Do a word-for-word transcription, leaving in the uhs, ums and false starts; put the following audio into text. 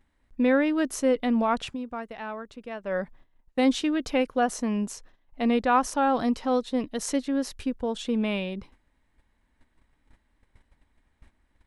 Mary would sit and watch me by the hour together. Then she would take lessons, and a docile, intelligent, assiduous pupil she made.